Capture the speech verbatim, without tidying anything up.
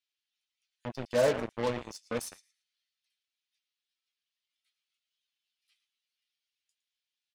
and he gave the boy his blessing.